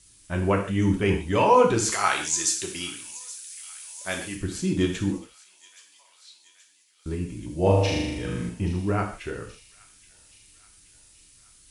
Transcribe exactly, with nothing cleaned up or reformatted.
And what do you think your disguise is to be? And he proceeded to... Lady watching him in rapture.